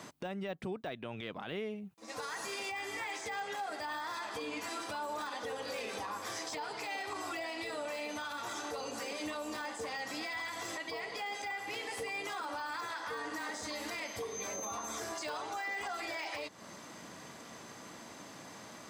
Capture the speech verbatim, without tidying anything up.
တန်ကြထိုးတိုက်တွန်းခဲ့ပါတယ်။